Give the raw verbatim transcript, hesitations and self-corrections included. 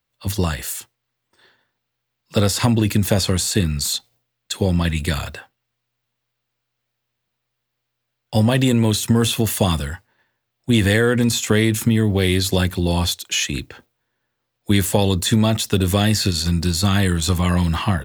of life. Let us humbly confess our sins to Almighty God. Almighty and most merciful Father, we have erred and strayed from your ways like lost sheep. We have followed too much the devices and desires of our own hearts.